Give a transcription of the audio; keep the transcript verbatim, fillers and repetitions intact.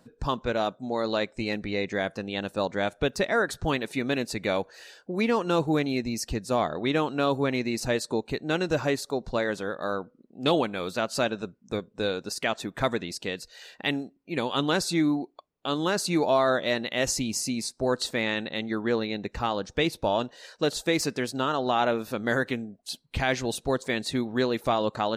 pump it up more like the N B A draft and the N F L draft. But to Eric's point a few minutes ago, we don't know who any of these kids are. We don't know who any of these high school kids, none of the high school players are, are no one knows outside of the, the, the, the scouts who cover these kids. And, you know, unless you, unless you are an S E C sports fan and you're really into college baseball, and let's face it, there's not a lot of American casual sports fans who really follow college